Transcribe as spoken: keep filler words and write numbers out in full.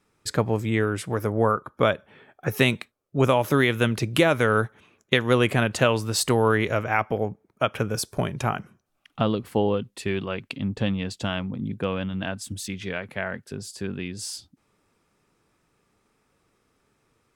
couple of years worth of work. But I think with all three of them together, it really kind of tells the story of Apple up to this point in time. I look forward to, like, in ten years' time when you go in and add some C G I characters to these